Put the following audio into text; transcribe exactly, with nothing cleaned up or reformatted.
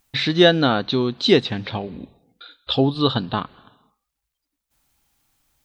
时间呢就借钱炒股，投资很大。